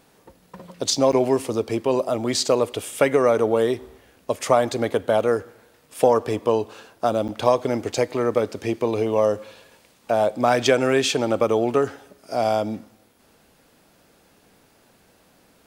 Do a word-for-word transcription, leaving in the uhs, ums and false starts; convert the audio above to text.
It's not over for the people, and we still have to figure out a way of trying to make it better for people. And I'm talking in particular about the people who are uh, my generation and a bit older. Um,